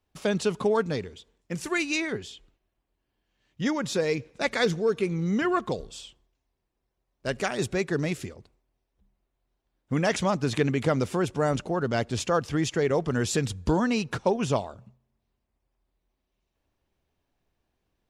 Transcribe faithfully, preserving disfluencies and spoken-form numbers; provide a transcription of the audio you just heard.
offensive coordinators in three years. You would say, that guy's working miracles. That guy is Baker Mayfield, who next month is going to become the first Browns quarterback to start three straight openers since Bernie Kosar.